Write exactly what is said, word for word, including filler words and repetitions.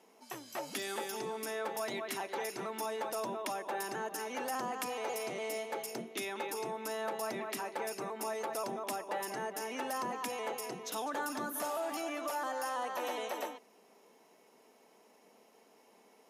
Tempo में बैठा के घुमई तो पटना जिला के, टेम्पू में बैठा के घुमई तो पटना जिला के, छौड़ा मसौरी वाला के।